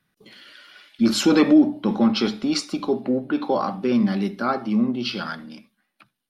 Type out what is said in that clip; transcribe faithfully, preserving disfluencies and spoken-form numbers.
Il suo debutto concertistico pubblico avvenne all'età di undici anni.